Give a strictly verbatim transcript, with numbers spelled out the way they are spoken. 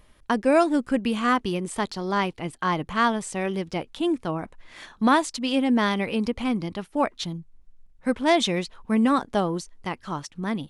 A girl who could be happy in such a life as Ida Palliser lived at Kingthorpe must be in a manner independent of fortune. Her pleasures were not those that cost money.